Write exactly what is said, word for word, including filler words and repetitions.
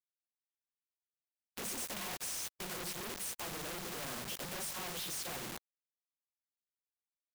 This is perhaps because roots are below the ground, and thus harder to study.